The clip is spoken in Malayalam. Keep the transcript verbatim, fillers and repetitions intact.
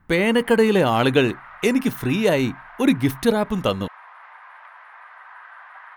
പേനക്കടയിലെ ആളുകൾ എനിക്ക് ഫ്രീയായി ഒരു ഗിഫ്റ്റ് റാപ്പും തന്നു.